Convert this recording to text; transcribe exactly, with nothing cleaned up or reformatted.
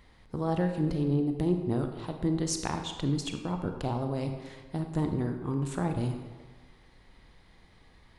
The letter containing the banknote had been dispatched to Mister Robert Galloway at Ventnor on the Friday.